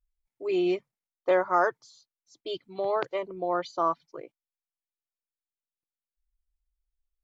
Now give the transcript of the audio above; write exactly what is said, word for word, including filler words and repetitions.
We, their hearts, speak more and more softly.